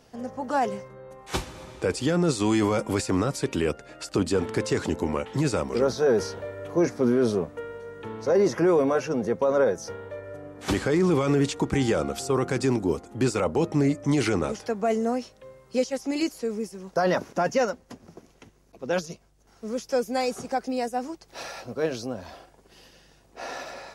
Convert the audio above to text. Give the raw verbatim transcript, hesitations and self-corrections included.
Напугали. Татьяна Зуева, восемнадцать лет, студентка техникума, не замужем. Красавица, хочешь подвезу? Садись, клевая машина, тебе понравится. Михаил Иванович Куприянов, сорок один год, безработный, не женат. Ты что, больной? Я сейчас милицию вызову. Таня, Татьяна, подожди. Вы что, знаете, как меня зовут? Ну, конечно, знаю.